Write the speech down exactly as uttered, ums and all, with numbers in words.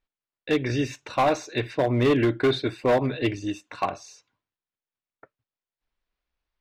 Exist-trace est formé le que se forme exist-trace.